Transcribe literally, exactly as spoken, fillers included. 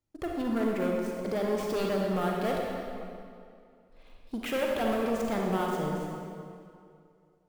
A few hundreds, then he stayed on the market. He groped among his canvases.